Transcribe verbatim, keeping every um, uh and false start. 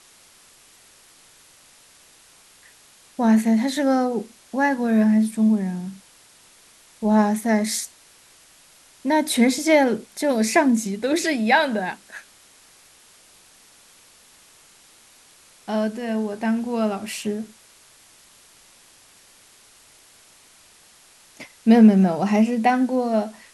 哇塞，他是个外国人还是中国人啊？哇塞，是，那全世界这种上级都是一样的啊。呃，对，我当过老师。没有没有没有，我还是当过